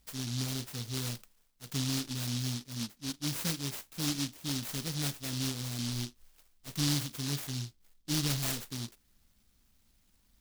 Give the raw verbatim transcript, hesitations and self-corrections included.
in America here at the meet where I meet, and we, we sent this to E Q, so it doesn't matter if I meet or I meet. I can use it to listen either how it's going.